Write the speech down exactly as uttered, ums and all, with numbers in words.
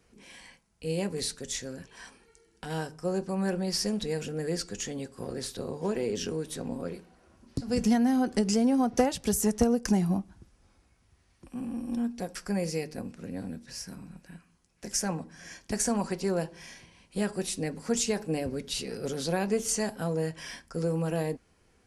І я вискочила. А коли помер мій син, то я вже не вискочу ніколи з того горя і живу в цьому горі. Ви для нього, для нього теж присвятили книгу? Ну так, в книзі я там про нього написала. Так, так само, так само хотіла я хоч, не, хоч як-небудь розрадитися, але коли вмирає